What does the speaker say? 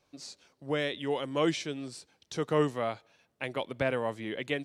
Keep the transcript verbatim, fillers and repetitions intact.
where your emotions took over and got the better of you. Again,